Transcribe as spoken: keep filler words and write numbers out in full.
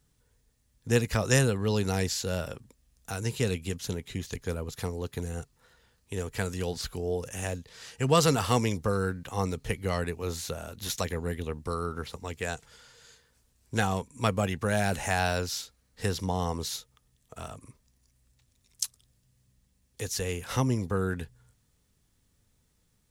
They had a, they had a really nice, uh, I think he had a Gibson acoustic that I was kind of looking at, you know, kind of the old school. It had, it wasn't a hummingbird on the pickguard. It was uh, just like a regular bird or something like that. Now, my buddy Brad has his mom's, um, it's a hummingbird